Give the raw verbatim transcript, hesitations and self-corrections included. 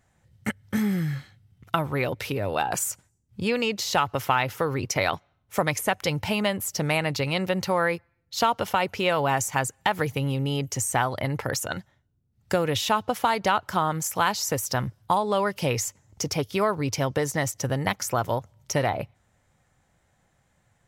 A real P O S. You need Shopify for retail. From accepting payments to managing inventory, Shopify P O S has everything you need to sell in person. Go to shopify.com slash system, all lowercase, to take your retail business to the next level today.